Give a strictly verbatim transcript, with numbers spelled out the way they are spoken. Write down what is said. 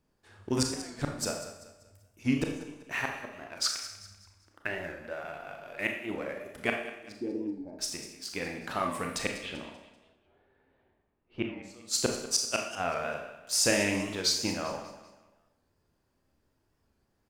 Well, this guy comes up. He doesn't have a mask. And uh, anyway, the guy is getting nasty. He's getting confrontational. He starts uh, saying just, you know,